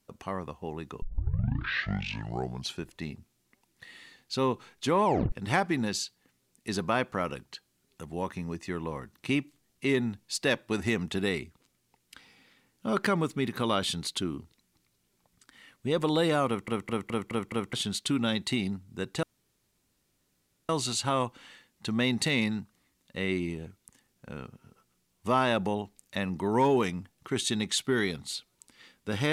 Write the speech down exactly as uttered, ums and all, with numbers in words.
the power of the Holy Ghost in Romans fifteen. So joy and happiness is a byproduct of walking with your Lord. Keep in step with Him today. Oh, come with me to Colossians two. We have a layout of Colossians two nineteen that tells us how to maintain a uh, viable and growing Christian experience. The head